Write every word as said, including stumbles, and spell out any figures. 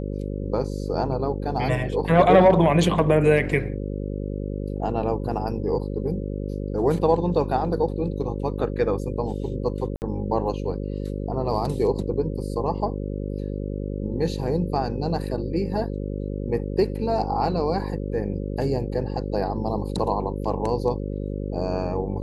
بس انا لو كان عندي ماشي، اخت انا انا بنت، برضو ما عنديش اخوات بنات زي كده. انا لو كان عندي اخت بنت، وانت برضه انت لو كان عندك اخت بنت كنت هتفكر كده، بس انت المفروض انت تفكر من بره شويه. انا لو عندي اخت بنت الصراحه مش هينفع ان انا اخليها متكله على واحد تاني ايا كان، حتى يا عم انا مختار على الفرازه آه